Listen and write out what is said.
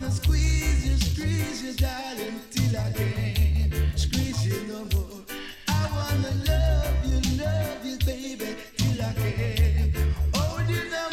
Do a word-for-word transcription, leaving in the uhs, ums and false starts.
Squeeze you, squeeze you, darling, till I can't squeeze you no more. I wanna love you, love you, baby, till I can't.